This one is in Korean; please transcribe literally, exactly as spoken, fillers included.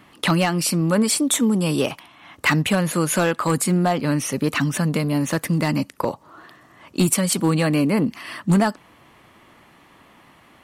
경향신문 신춘문예에 단편소설 거짓말 연습이 당선되면서 등단했고 이천십오 년에는 문학